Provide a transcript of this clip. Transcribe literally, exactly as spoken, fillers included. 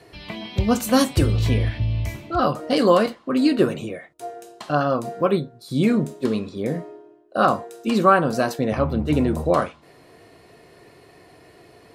What's that doing here? Oh, hey Lloyd, what are you doing here? Uh, what are you doing here? Oh, these rhinos asked me to help them dig a new quarry.